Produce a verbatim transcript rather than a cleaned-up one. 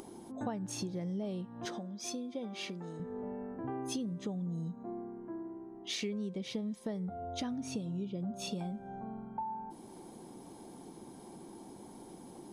唤起人类重新认识你、敬重你，使你的身份彰显于人前。